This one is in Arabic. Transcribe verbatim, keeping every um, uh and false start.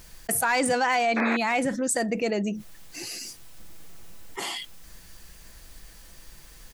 بس عايزه بقى يعني عايزه فلوس قد كده دي.